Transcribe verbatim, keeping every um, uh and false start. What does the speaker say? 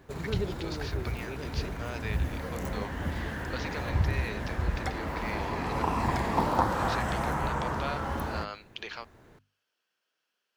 químicos que se ponían encima del hot dog. Básicamente tengo entendido que no sé, pican una papa, um, dejan